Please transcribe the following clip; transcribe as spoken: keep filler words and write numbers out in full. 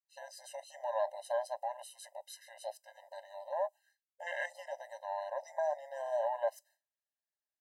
και εσείς όχι μόνο από εσάς, από όλους τους υποψηφίους αυτή την περίοδο, ε, γίνεται και το ερώτημα αν είναι όλα αυτά